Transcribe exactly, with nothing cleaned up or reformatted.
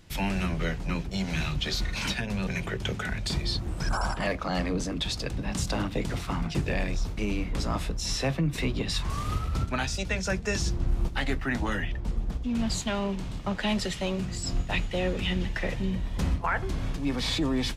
Phone number, no email, just ten million in cryptocurrencies. I had a client who was interested in that Starfaker farm with your daddy. He was offered seven figures. When I see things like this, I get pretty worried. You must know all kinds of things back there behind the curtain. Martin? We have a serious